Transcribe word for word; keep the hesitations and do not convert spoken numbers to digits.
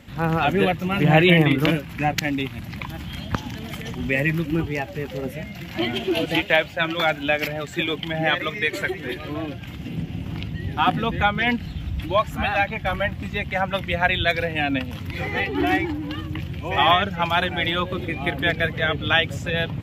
हाँ हाँ अभी वर्तमान बिहारी हैं हम लोग, झारखंडी हैं। बिहारी लुक में भी आते हैं थोड़ा सा, उसी टाइप से हम लोग आज लग रहे हैं, उसी लुक में है, आप लोग देख सकते हैं। आप लोग कमेंट बॉक्स में जाके कमेंट कीजिए कि हम लोग बिहारी लग रहे हैं या नहीं, और हमारे वीडियो को कृपया करके आप लाइक शेयर